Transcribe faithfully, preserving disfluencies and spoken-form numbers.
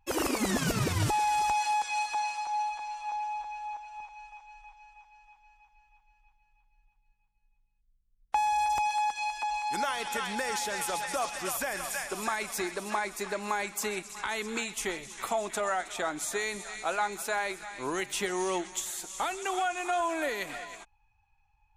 United Nations of Dub presents the mighty, the mighty, the mighty I Mitre Counteraction scene alongside Richie Roots and the one and only